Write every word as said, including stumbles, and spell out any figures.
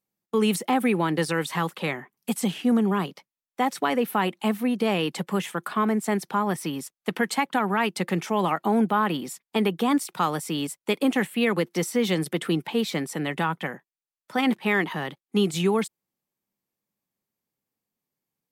believes everyone deserves health care. It's a human right. That's why they fight every day to push for common-sense policies that protect our right to control our own bodies and against policies that interfere with decisions between patients and their doctor. Planned Parenthood needs your